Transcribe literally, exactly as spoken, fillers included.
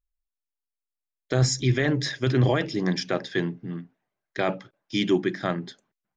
Das Event wird in Reutlingen stattfinden, gab Guido bekannt.